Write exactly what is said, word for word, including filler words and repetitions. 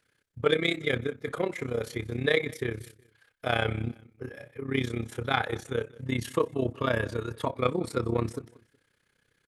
But I mean, yeah, the, the controversy, the negative um, reason for that is that these football players at the top levels, they're the ones that